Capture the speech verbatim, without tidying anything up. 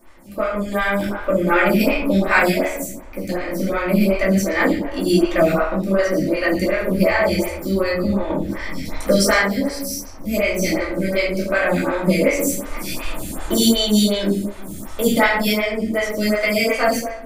con una, con una O N G, con Mujeres, que también es una O N G internacional y trabaja con población migrante y refugiada, y estuve como dos años gerenciando un proyecto para mujeres. Y, y también después de esas